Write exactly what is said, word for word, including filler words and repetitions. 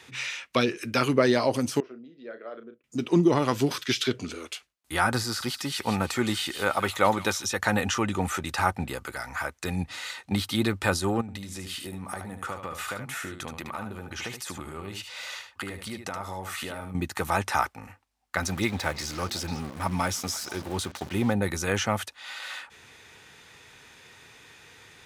weil darüber ja auch in Social Media gerade mit, mit ungeheurer Wucht gestritten wird. Ja, das ist richtig und natürlich, äh, aber ich glaube, das ist ja keine Entschuldigung für die Taten, die er begangen hat. Denn nicht jede Person, die sich im eigenen Körper fremd fühlt und dem anderen Geschlecht zugehörig, reagiert darauf ja mit Gewalttaten. Ganz im Gegenteil, diese Leute sind, haben meistens äh, große Probleme in der Gesellschaft.